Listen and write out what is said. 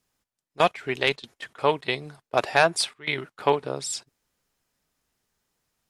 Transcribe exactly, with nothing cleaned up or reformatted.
Not related to coding, but hands-free coders